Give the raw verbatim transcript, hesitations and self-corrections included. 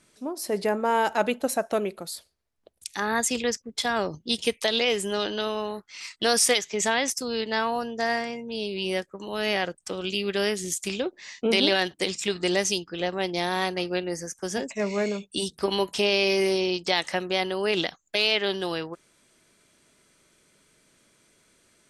¿no? Se llama Hábitos Atómicos. Ah, sí lo he escuchado. ¿Y qué tal es? No, no, no sé, es que sabes, tuve una onda en mi vida como de harto libro de ese estilo, de Ujú. levanta el club de las cinco de la mañana y bueno, esas Ah, cosas, qué bueno. y como que ya cambié a novela, pero no he